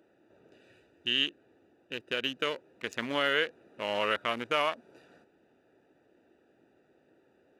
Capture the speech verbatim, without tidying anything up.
Y este arito que se mueve, lo vamos a dejar donde estaba.